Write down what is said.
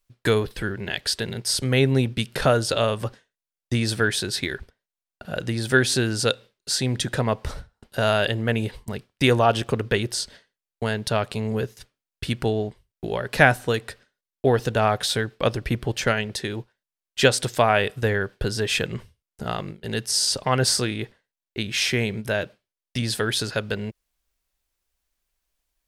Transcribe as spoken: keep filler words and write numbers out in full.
go through next, and it's mainly because of these verses here. Uh, these verses seem to come up uh, in many like theological debates when talking with people who are Catholic, Orthodox, or other people trying to justify their position. Um, and it's honestly a shame that these verses have been